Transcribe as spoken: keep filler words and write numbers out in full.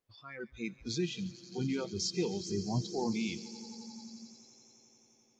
a higher paid position when you have the skills they want or need.